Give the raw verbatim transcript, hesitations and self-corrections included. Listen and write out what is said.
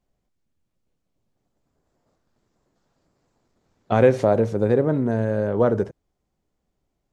عارف عارف ده تقريبا آه، وردة.